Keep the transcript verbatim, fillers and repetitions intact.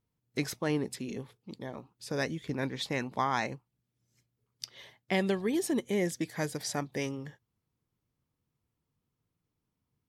explain it to you, you know, so that you can understand why. And the reason is because of something